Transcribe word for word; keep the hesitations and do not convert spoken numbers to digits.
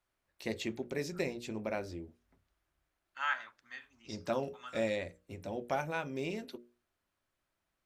que é tipo o presidente no Brasil. Ah, é o primeiro-ministro, Então, comanda tudo. é, então o parlamento